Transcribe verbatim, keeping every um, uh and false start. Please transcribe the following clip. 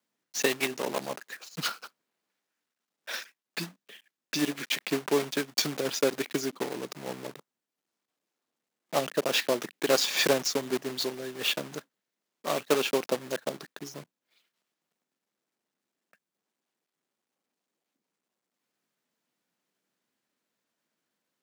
Sevgili de olamadık. bir, bir buçuk yıl boyunca bütün derslerde kızı kovaladım, olmadı. Arkadaş kaldık. Biraz friendzone dediğimiz olay yaşandı. Arkadaş ortamında kaldık kızla.